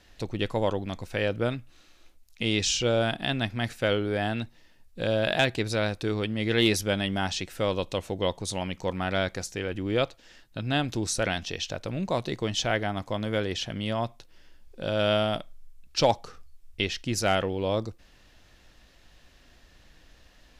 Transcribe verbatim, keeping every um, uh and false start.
ugye kavarognak a fejedben, és ennek megfelelően elképzelhető, hogy még részben egy másik feladattal foglalkozol, amikor már elkezdtél egy újat, tehát nem túl szerencsés. Tehát a munkahatékonyságának a növelése miatt csak és kizárólag